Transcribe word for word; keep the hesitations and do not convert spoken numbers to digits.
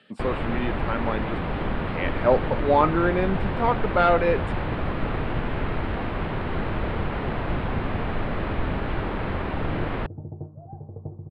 social media timeline just can't help but wandering in to talk about it.